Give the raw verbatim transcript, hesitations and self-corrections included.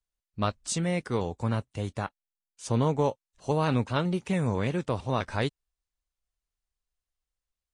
マッチメイクを行っていた。その後、ホアの管理権を得るとホア会